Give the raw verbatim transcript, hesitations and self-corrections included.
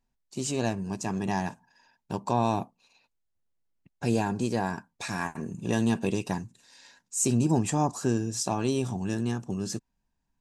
ที่ชื่ออะไรผมก็จำไม่ได้ละแล้วก็พยายามที่จะผ่านเรื่องเนี้ยไปด้วยกันสิ่งที่ผมชอบคือสตอรี่ของเรื่องเนี้ยผมรู้สึก